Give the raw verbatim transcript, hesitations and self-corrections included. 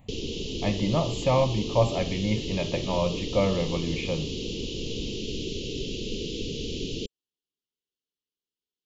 I did not sell because I believe in a technological revolution.